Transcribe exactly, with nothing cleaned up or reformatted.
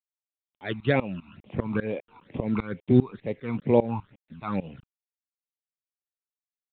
I jumped from the from the two second floor down.